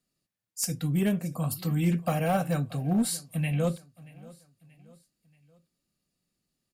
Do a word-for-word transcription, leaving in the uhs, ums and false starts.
Se tuvieron que construir paradas de autobús en el hotel.